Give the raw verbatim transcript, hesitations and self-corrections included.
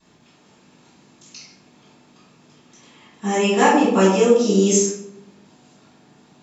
оригами поделки из